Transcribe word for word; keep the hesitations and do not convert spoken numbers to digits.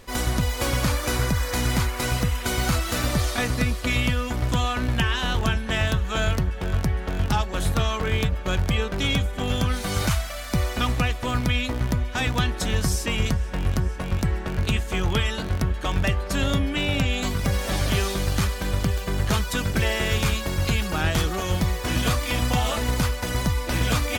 I think you for now and never. I was storied but beautiful. Don't cry for me, I want to see if you will come back to me. You come to play in my room. Looking for, looking